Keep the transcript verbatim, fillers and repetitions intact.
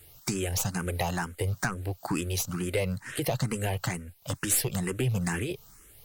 yang sangat mendalam tentang buku ini sendiri, dan kita akan dengarkan episod yang lebih menarik